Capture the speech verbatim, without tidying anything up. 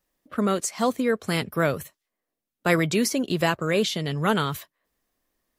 promotes healthier plant growth by reducing evaporation and runoff,